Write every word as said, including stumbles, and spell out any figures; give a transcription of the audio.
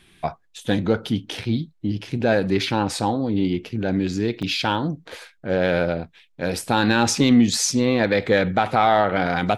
Ah, c'est un gars qui écrit, il écrit de la- des chansons, il écrit de la musique, il chante. Euh, euh, c'est un ancien musicien avec euh, batteur, euh, un batteur